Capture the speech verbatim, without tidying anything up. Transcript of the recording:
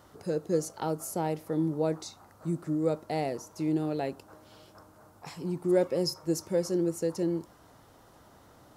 purpose outside from what you grew up as. Do you know, like, you grew up as this person with certain